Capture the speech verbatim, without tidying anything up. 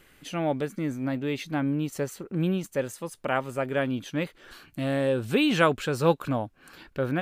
Zresztą obecnie znajduje się tam Ministerstwo, Ministerstwo Spraw Zagranicznych, wyjrzał przez okno pewnego